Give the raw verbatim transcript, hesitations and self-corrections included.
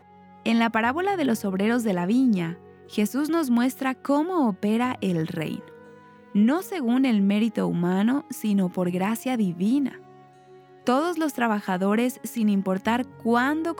En la parábola de los obreros de la viña, Jesús nos muestra cómo opera el reino, no según el mérito humano, sino por gracia divina. Todos los trabajadores, sin importar cuándo